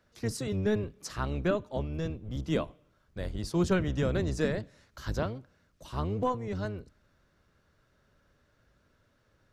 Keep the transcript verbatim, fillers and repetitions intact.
킬 수 있는 장벽 없는 미디어. 네, 이 소셜 미디어는 이제 가장 광범위한